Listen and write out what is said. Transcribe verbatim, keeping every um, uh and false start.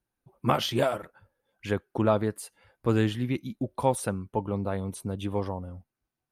Masz jar! — rzekł kulawiec, podejrzliwie i ukosem poglądając na dziwożonę.